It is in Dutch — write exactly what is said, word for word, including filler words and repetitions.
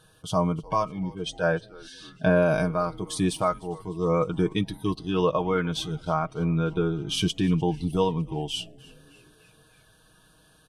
Samen met de Paan Universiteit. Uh, en waar het ook steeds vaker over uh, de interculturele awareness gaat en uh, de Sustainable Development Goals.